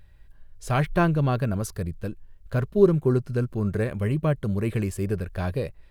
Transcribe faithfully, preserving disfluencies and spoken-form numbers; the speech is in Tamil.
சாஷ்டாங்கமாக நமஸ்கரித்தல், கற்பூரம் கொளுத்துதல் போன்ற வழிபாட்டு முறைகளை செய்ததற்காக.